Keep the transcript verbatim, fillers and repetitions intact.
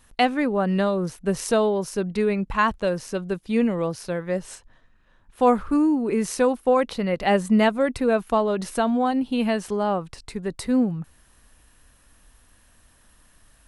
Everyone knows the soul-subduing pathos of the funeral service. For who is so fortunate as never to have followed someone he has loved to the tomb?